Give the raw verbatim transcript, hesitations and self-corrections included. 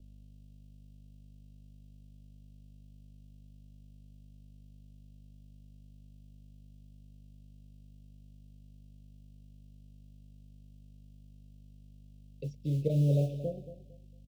Est-ce qu'il gagne la fois?